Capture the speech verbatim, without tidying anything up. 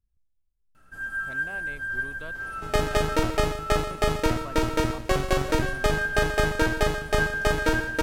ਖੰਨਾ ਨੇ ਗੁਰੂ ਦੱਤ